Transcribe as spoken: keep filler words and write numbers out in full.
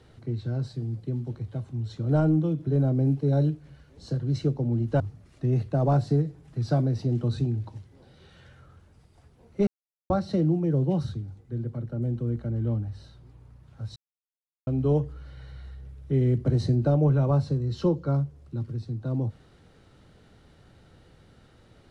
que ya hace un tiempo que está funcionando y plenamente al servicio comunitario de esta base de SAME ciento cinco. Es la base número doce del departamento de Canelones. Así que cuando eh, presentamos la base de Soca, la presentamos